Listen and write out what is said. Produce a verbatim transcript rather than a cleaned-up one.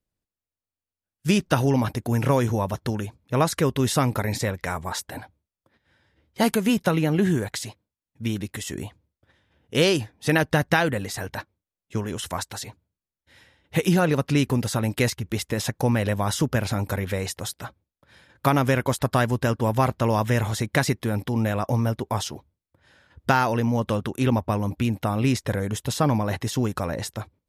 Viitta hulmahti kuin roihuava tuli ja laskeutui sankarin selkää vasten. Jäikö Viitta liian lyhyeksi? Viivi kysyi. Ei, se näyttää täydelliseltä, Julius vastasi. He ihailivat liikuntasalin keskipisteessä komeilevaa supersankariveistosta. Kanaverkosta taivuteltua vartaloa verhosi käsityön tunneilla ommeltu asu. Pää oli muotoiltu ilmapallon pintaan liisteröidystä sanomalehti-suikaleesta,